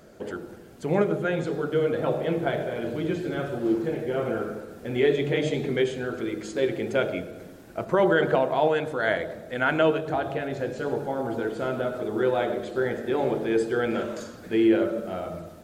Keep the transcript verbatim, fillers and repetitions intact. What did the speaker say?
So one of the things that we're doing to help impact that is we just announced with the Lieutenant Governor and the Education Commissioner for the state of Kentucky a program called All In for Ag. And I know that Todd County's had several farmers that have signed up for the Real Ag Experience dealing with this during the, the uh, uh,